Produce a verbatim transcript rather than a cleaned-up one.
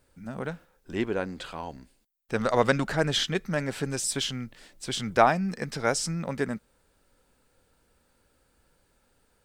Ne, oder? Lebe deinen Traum. Denn, aber wenn du keine Schnittmenge findest zwischen, zwischen deinen Interessen und den